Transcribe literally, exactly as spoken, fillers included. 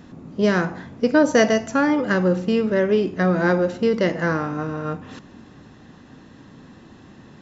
ya because at that time I will feel very I will I will feel that uh